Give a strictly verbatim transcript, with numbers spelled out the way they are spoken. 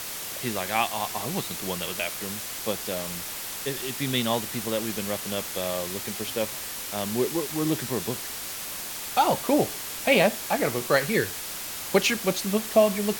he's like, I, I, I wasn't the one that was after him, but um, if, if you mean all the people that we've been roughing up uh, looking for stuff, um, we're, we're we're looking for a book. Oh, cool. Hey, I, I got a book right here. What's your what's the book called you're looking